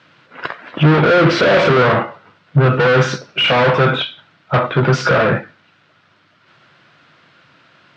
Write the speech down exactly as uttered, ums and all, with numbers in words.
"You old sorcerer!" the boys shouted up to the sky.